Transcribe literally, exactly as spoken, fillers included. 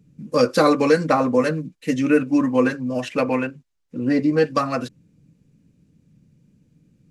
আহ, চাল বলেন, ডাল বলেন, খেজুরের গুড় বলেন, মশলা বলেন, রেডিমেড বাংলাদেশ